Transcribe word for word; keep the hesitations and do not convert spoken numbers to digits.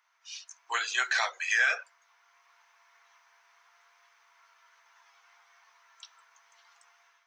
Will you come here?